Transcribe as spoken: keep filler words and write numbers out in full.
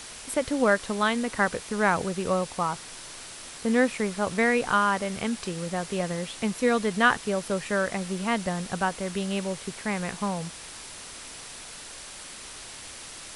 He set to work to line the carpet throughout with the oilcloth. The nursery felt very odd and empty without the others, and Cyril did not feel so sure as he had done about their being able to cram it home.